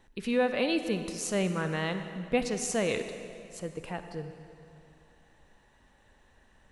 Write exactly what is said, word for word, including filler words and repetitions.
"If you have anything to say, my man, better say it," said the captain.